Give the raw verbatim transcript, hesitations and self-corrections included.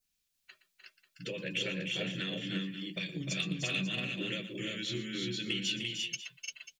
Dort entstanden Aufnahmen wie bei uns am Ballermann oder Böse, böse Mädchen.